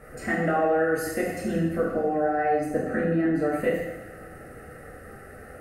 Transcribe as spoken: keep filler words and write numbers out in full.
ten dollars, fifteen dollars for polarized. The premiums are fifty.